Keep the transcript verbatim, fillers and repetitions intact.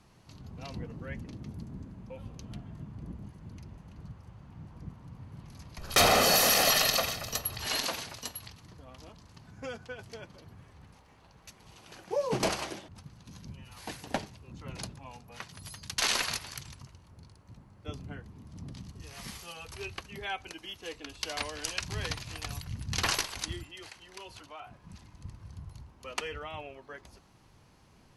Now I'm going to break it, hopefully. Uh-huh. Woo! Yeah, we'll try this at home, but it doesn't hurt. Yeah, so if it, you happen to be taking a shower and it breaks, you know, you, you, you will survive. But later on when we're breaking